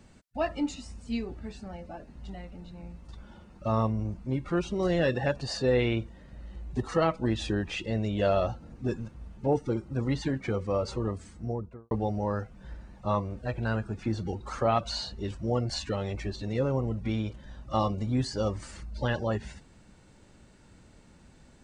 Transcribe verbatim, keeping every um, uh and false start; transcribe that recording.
What interests you personally about genetic engineering? Um, me personally, I'd have to say the crop research and the, uh, the both the, the research of uh, sort of more durable, more um, economically feasible crops is one strong interest, and the other one would be um, the use of plant life